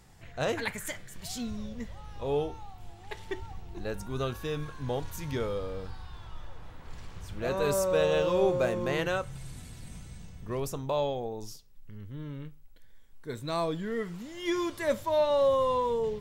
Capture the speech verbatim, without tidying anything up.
Hein? Like a sex machine. Oh. Let's go dans le film, mon petit gars. Si vous voulez être oh. un super-héros, ben man up. Grow some balls. Mm-hmm. Cause now you're beautiful.